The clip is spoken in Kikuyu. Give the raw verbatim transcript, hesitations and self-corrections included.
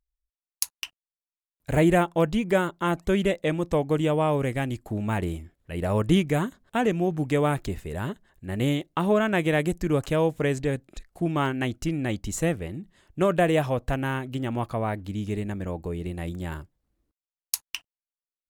Raila Odinga atoire e mutongoria wa uregani kuma ri. Raila Odinga ari mũmbunge wa Kĩbĩra na ni ahoranagira giturwa kia president kuma nineteen ninety-seven no ndari ahotana nginya mwaka wa ngiri igĩrĩ na mĩrongo ĩrĩ na inya.